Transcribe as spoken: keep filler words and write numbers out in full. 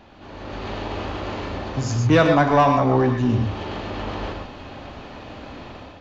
Сбер, на главного уйди.